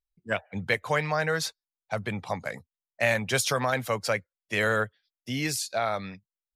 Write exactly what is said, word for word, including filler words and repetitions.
Yeah. And Bitcoin miners have been pumping. And just to remind folks, like they're these, um,